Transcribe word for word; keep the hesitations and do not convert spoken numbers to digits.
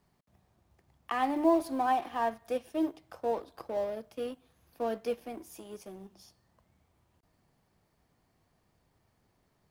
Animals might have different coat quality for different seasons.